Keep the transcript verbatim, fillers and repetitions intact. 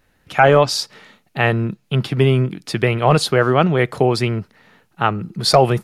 chaos. And in committing to being honest with everyone, we're causing, um, we're solving